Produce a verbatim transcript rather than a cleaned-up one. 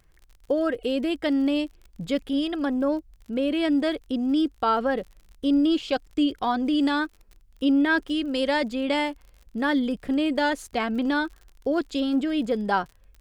होर एह्दे कन्नै जकीन मन्नो मेरे अंदर इन्नी पावर इन्नी शक्ति औंदी ना इन्ना कि मेरा जेह्ड़ा ऐ ना लिखने दा स्टैमिना ओह् चेंज होई जंदा।